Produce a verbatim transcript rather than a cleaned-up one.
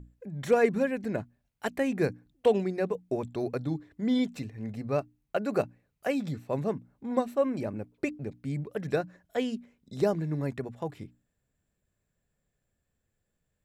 ꯗ꯭ꯔꯥꯏꯚꯔ ꯑꯗꯨꯅ ꯑꯇꯩꯒ ꯇꯣꯡꯃꯤꯟꯅꯕ ꯑꯣꯇꯣ ꯑꯗꯨ ꯃꯤ ꯆꯤꯜꯍꯟꯈꯤꯕ ꯑꯗꯨꯒ ꯑꯩꯒꯤ ꯐꯝꯐꯝ ꯃꯐꯝ ꯌꯥꯝꯅ ꯄꯤꯛꯅ ꯄꯤꯕ ꯑꯗꯨꯗ ꯑꯩ ꯌꯥꯝꯅ ꯅꯨꯡꯉꯥꯏꯇꯕ ꯐꯥꯎꯈꯤ꯫